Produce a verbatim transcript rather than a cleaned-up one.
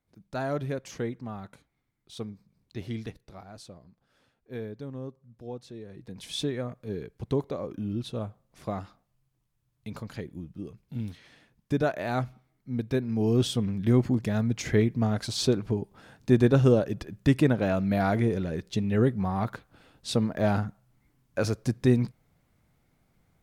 der er jo det her trademark, som det hele det drejer sig om. Øh, det er jo noget, vi bruger til at identificere øh, produkter og ydelser fra en konkret udbyder. Mm. Det der er med den måde, som Liverpool gerne vil trademark sig selv på, det er det, der hedder et degenereret mærke, eller et generic mark, som er, altså det, det er en